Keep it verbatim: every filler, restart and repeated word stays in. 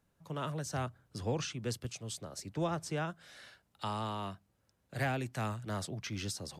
Ako náhle sa zhorší bezpečnostná situácia a realita nás učí, že sa zhorší,